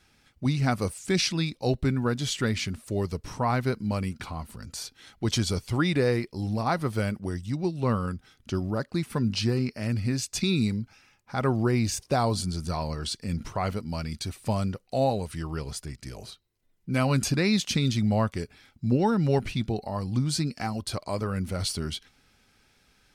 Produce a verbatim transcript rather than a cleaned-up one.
We have officially opened registration for the Private Money Conference, which is a three-day live event where you will learn directly from Jay and his team how to raise thousands of dollars in private money to fund all of your real estate deals. Now, in today's changing market, more and more people are losing out to other investors